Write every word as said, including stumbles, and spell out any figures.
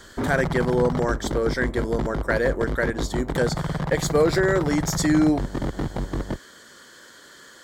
kind of give a little more exposure and give a little more credit where credit is due, because exposure leads to